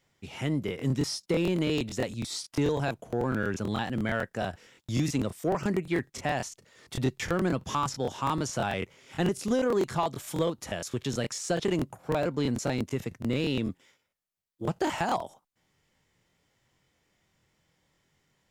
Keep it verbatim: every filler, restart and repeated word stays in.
comprehend it in this day and age that you still have coroners in Latin America using a four hundred year test to determine a possible homicide. And it's literally called the float test, which is like such an incredibly unscientific name. What the hell?